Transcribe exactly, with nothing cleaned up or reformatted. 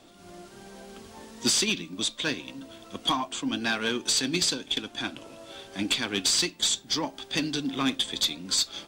The ceiling was plain, apart from a narrow semicircular panel, and carried six drop pendant light fittings